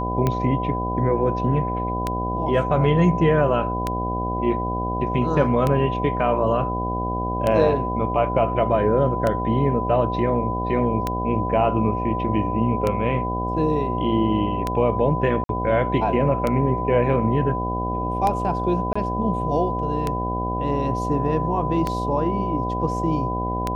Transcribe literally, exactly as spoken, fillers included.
um sítio que meu avô tinha. Nossa. E a família inteira lá. E de fim de ah. semana a gente ficava lá. É, é. Meu pai ficava trabalhando, carpindo e tal. Tinha, um, tinha uns, uns gado no sítio vizinho também. Sei. E, pô, é bom tempo. Eu era pequeno, a família inteira reunida. Eu falo assim, as coisas parecem que não voltam, né? É, você vive uma vez só e, tipo assim,